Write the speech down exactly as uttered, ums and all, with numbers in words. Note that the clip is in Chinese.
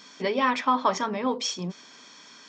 你的亚超好像没有屏